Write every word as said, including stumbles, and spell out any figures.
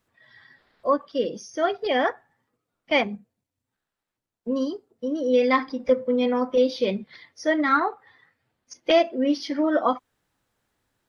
Okay, so here kan ni, ini ialah kita punya notation. So now state which rule of